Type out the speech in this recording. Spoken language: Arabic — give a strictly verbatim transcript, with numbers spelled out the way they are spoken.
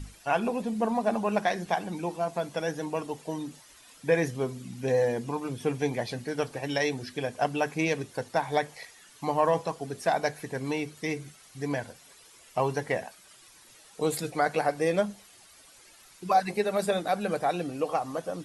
على لغة البرمجة أنا بقول لك عايز أتعلم لغة، فأنت لازم برضو تكون دارس ببروبلم سولفنج عشان تقدر تحل أي مشكلة تقابلك. هي بتفتح لك مهاراتك وبتساعدك في تنمية دماغك أو ذكائك. وصلت معاك لحد هنا؟ وبعد كده مثلا قبل ما أتعلم اللغة عامة